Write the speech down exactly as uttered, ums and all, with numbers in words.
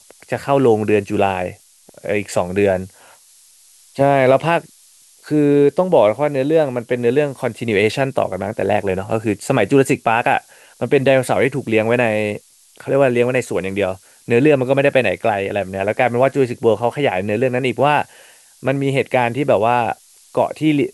จะเข้าโรงเดือนตุลาเอ่ออีกสองเดือนใช่แล้วภาคคือต้องบอกว่าเนื้อเรื่องมันเป็นเนื้อเรื่อง continuation ต่อกันมาตั้งแต่แรกเลยเนาะก็คือสมัยจูราสสิกพาร์คอ่ะมันเป็นไดโนเสาร์ที่ถูกเลี้ยงไว้ในเขาเรียกว่าเลี้ยงไว้ในสวนอย่างเดียวเนื้อเรื่องมันก็ไม่ได้ไปไหนไกลอะไรแบบเนี้ยแล้วกลายเป็นว่าจูราสสิกเวิลด์เขาขยายเนื้อเรื่องนั้นอีกว่ามันมีเหตุการณ์ที่แบบว่าเกาะที่